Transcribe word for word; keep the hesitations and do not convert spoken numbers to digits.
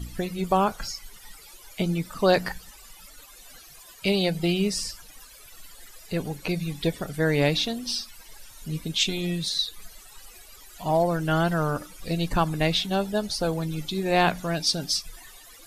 preview box and you click any of these, it will give you different variations. You can choose all or none or any combination of them. So when you do that, for instance,